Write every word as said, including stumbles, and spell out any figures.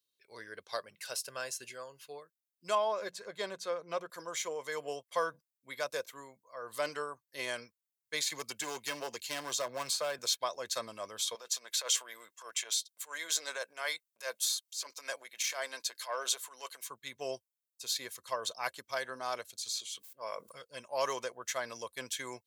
or your department customize the drone for? No, it's again, it's another commercial available part. We got that through our vendor, and basically with the dual gimbal, the camera's on one side, the spotlight's on another. So that's an accessory we purchased. If we're using it at night, that's something that we could shine into cars if we're looking for people to see if a car is occupied or not, if it's a, uh, an auto that we're trying to look into.